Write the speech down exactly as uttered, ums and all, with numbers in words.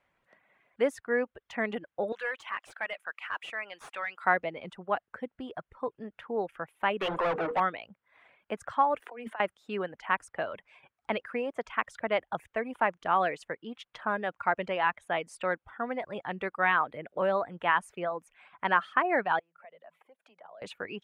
This group turned an older tax credit for capturing and storing carbon into what could be a potent tool for fighting global warming. It's called forty-five Q in the tax code, and it creates a tax credit of thirty-five dollars for each ton of carbon dioxide stored permanently underground in oil and gas fields, and a higher value credit of fifty dollars for each